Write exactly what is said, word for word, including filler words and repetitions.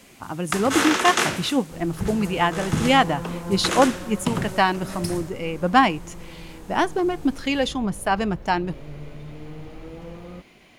אבל זה לא בדיוק ככה, כי שוב, הם הפכו מדיאדה לטריאדה. יש עוד יצור קטן וחמוד אה, בבית. ואז באמת מתחיל איזשהו מסע ומתן